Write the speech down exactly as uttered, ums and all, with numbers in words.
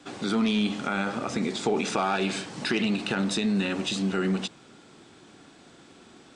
There's only, uh, I think it's forty-five trading accounts in there, which isn't very much.